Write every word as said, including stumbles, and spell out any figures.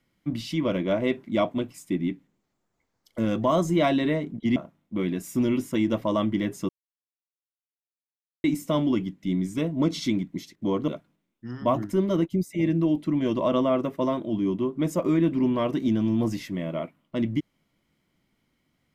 bir şey var aga. Hep yapmak istediğim. Ee, bazı yerlere girip böyle sınırlı sayıda falan bilet satıp İstanbul'a gittiğimizde maç için gitmiştik bu arada. Hmm. Baktığımda da kimse yerinde oturmuyordu. Aralarda falan oluyordu. Mesela öyle durumlarda inanılmaz işime yarar. Hani